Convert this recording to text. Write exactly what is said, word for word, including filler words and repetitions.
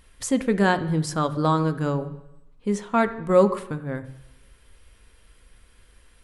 had forgotten himself long ago. His heart broke for her.